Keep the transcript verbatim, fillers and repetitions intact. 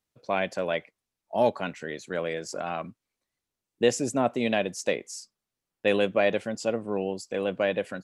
apply to like all countries really is, um, this is not the United States. They live by a different set of rules. They live by a different